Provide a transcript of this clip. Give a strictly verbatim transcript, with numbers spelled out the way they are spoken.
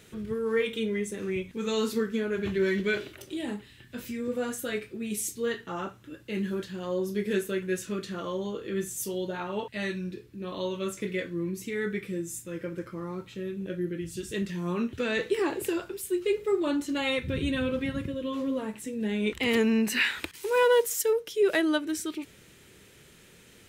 breaking recently with all this working out I've been doing, but yeah. A few of us, like, we split up in hotels because, like, this hotel, it was sold out and not all of us could get rooms here because, like, of the car auction. Everybody's just in town. But yeah, so I'm sleeping for one tonight, but you know, it'll be like a little relaxing night. And oh my god, that's so cute. I love this little